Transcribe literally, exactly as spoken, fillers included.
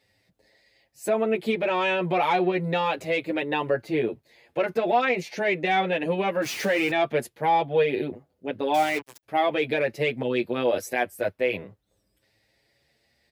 Someone to keep an eye on, but I would not take him at number two. But if the Lions trade down, then whoever's trading up, it's probably, with the Lions, probably going to take Malik Willis. That's the thing.